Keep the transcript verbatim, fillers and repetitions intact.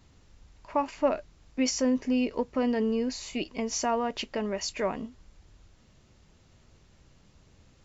Crawford recently opened a new Sweet and Sour Chicken restaurant